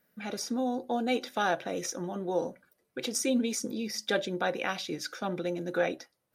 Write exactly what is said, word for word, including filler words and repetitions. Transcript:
The room had a small, ornate fireplace on one wall, which had seen recent use judging by the ashes crumbling in the grate.